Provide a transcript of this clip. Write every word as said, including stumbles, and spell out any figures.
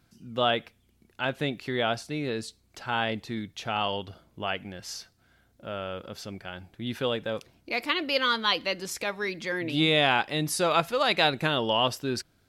like, I think curiosity is tied to childlikeness uh, of some kind. Do you feel like that? Yeah, kind of being on like that discovery journey. Yeah, and so I feel like I kind of lost this